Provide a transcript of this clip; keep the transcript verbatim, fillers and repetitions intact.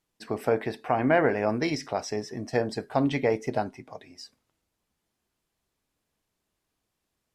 will focus primarily on these classes in terms of conjugated antibodies.